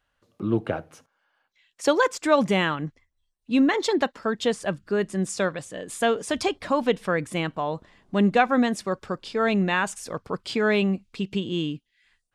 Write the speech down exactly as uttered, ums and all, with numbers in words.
look at. So let's drill down. You mentioned the purchase of goods and services. So, so take COVID, for example, when governments were procuring masks or procuring P P E.